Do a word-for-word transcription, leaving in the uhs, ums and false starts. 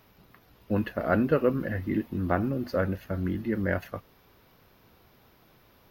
Unter anderem erhielten Mann und seine Familie mehrfach